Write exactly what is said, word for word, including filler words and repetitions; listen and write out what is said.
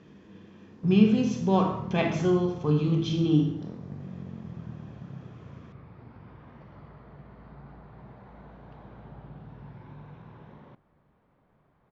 Mavis bought Pretzel for Eugenie.